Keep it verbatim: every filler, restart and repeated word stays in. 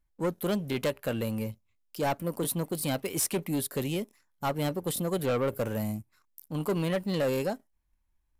वो तुरंत डिटेक्ट कर लेंगे कि आपने कुछ ना कुछ यहाँ पे स्क्रिप्ट यूज़ करी है, आप यहाँ पे कुछ ना कुछ गड़बड़ कर रहे हैं। उनको मिनट नहीं लगेगा,